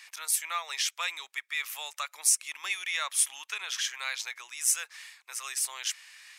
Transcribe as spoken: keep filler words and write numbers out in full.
Internacional, em Espanha, o P P volta a conseguir maioria absoluta nas regionais na Galiza. Nas eleições